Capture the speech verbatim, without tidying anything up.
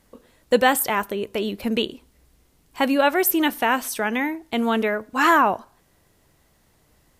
the best athlete that you can be. Have you ever seen a fast runner and wonder, wow,